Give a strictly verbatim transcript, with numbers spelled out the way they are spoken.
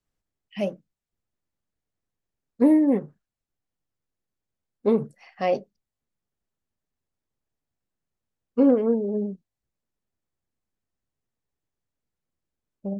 はい。うん。うん。はい。うんうんうん。